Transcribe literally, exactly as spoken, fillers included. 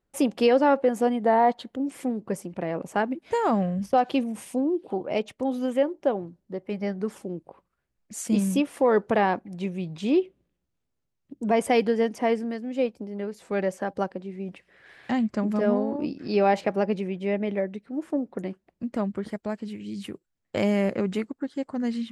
Sim, porque eu tava pensando em dar, tipo, um Funko, assim, pra ela, sabe? Então, Só que o Funko é, tipo, uns duzentão, dependendo do Funko. E sim. se for pra dividir, vai sair duzentos reais do mesmo jeito, entendeu? Se for essa placa de vídeo. Ah, então Então, vamos. e e eu acho que a placa de vídeo é melhor do que um Funko, né? Então, porque a placa de vídeo. É, eu digo porque quando a gente